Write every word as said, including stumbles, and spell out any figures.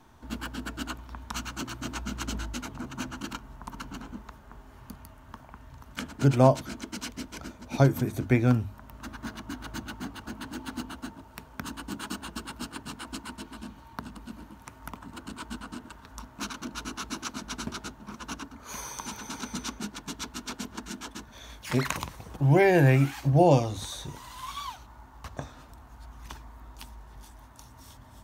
Good luck. Hopefully it's a big one. It really was